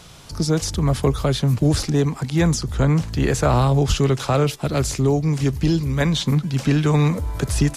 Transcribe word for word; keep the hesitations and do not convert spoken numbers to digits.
gesetzt, um erfolgreich im Berufsleben agieren zu können. Die S R H Hochschule Calw hat als Slogan: Wir bilden Menschen. Die Bildung bezieht